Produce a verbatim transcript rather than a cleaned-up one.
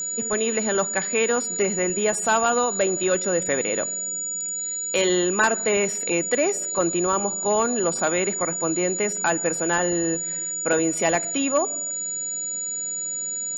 Disponibles en los cajeros desde el día sábado veintiocho de febrero. El martes eh, tres continuamos con los saberes correspondientes al personal provincial activo.